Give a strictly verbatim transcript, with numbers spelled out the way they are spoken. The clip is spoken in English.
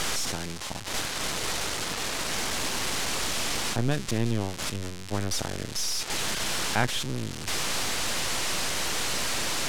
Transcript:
dining hall. I met Daniel in Buenos Aires. Actually,